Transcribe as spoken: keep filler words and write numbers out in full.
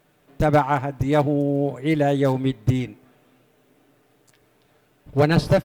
تبع هديه إلى يوم الدين. ونستفيد